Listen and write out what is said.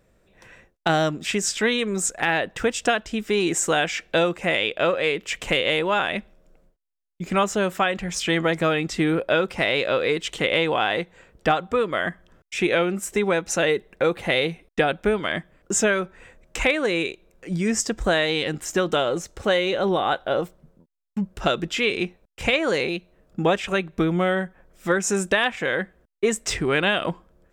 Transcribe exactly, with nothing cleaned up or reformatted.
Um, she streams at twitch.tv slash OK, O H K A Y. You can also find her stream by going to O K, O H K A Y dot boomer. She owns the website O K dot boomer. So Kaylee used to play, and still does, play a lot of P U B G. Kaylee, much like Boomer versus Dasher, is two and oh.